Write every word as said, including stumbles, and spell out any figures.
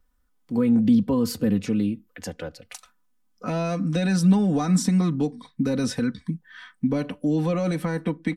going deeper spiritually, et cetera, et cetera? Uh, there is no one single book that has helped me. But overall, if I had to pick